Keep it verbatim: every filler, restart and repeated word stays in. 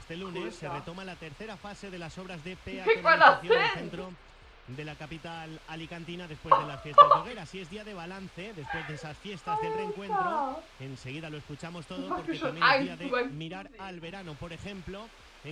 Este lunes se retoma la tercera fase de las obras de peatonalización del centro de la capital alicantina después de las fiestas de hogueras. Y es día de balance después de esas fiestas del reencuentro. Enseguida lo escuchamos todo porque también es día de mirar al verano. Por ejemplo,